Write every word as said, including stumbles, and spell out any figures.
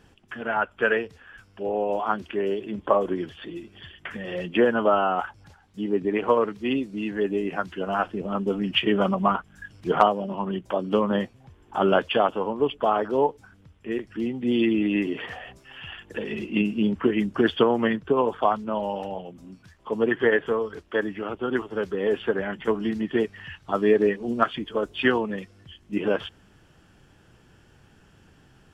carattere può anche impaurirsi. Eh, Genova vive dei ricordi, vive dei campionati quando vincevano ma giocavano con il pallone allacciato con lo spago, e quindi eh, in, in questo momento fanno, come ripeto, per i giocatori potrebbe essere anche un limite avere una situazione di classifica